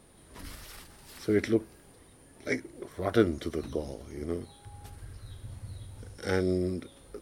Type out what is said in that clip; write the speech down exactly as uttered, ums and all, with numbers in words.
So it looked like rotten to the core, you know. And